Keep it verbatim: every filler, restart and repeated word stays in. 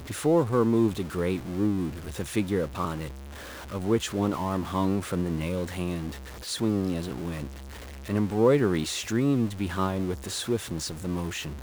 Before her moved a great rood with a figure upon it, of which one arm hung from the nailed hand, swinging as it went. An embroidery streamed behind with the swiftness of the motion.